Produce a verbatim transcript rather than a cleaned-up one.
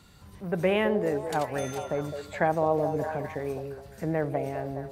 The band is outrageous. They just travel all over the country in their van.